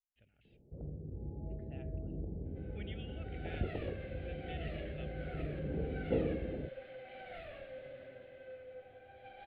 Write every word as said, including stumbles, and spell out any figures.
than us. Exactly. When you look at the minutes of